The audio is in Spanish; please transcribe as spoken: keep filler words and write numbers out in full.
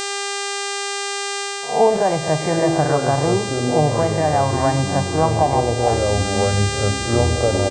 Junto a la estación de ferrocarril se encuentra la urbanización Canal.